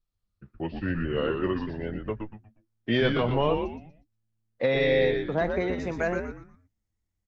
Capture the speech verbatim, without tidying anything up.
posibilidad de crecimiento. Y de todos modos, Eh, tú sabes que ellos siempre han